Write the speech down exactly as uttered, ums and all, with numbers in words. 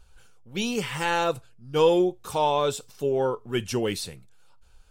We have no cause for rejoicing.